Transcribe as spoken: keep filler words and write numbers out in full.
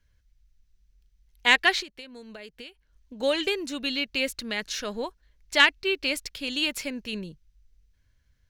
একাশিতে মুম্বইতে golden jubilee test ম্যাচসহ চারটি test খেলিয়েছেন তিনি